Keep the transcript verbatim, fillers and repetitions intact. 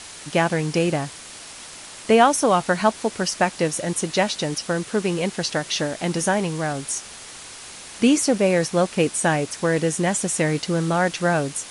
gathering data. They also offer helpful perspectives and suggestions for improving infrastructure and designing roads. These surveyors locate sites where it is necessary to enlarge roads,